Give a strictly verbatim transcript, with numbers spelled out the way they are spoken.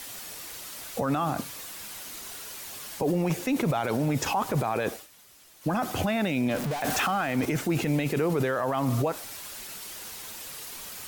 or not. But when we think about it, when we talk about it, we're not planning that time, if we can make it over there, around what